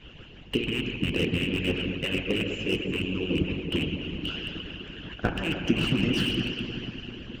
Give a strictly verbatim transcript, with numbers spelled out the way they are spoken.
They they have ever said no to. I think